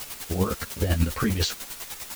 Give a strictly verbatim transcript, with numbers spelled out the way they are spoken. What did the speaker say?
work than the previous